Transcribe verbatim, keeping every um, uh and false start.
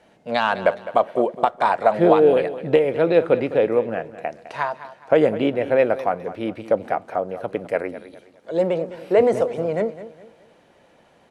งานแบบประกวดประกาศรางวัลเนี่ยเดย์เขาเลือกคนที่เคยร่วมงานกันครับเพราะอย่างดีเนี่ยเขาเล่นละครกับพี่พี่กำกับเขาเนี่ยเขาเป็นกะหรี่เล่นเป็นเล่นเป็นโสเภณีนั้น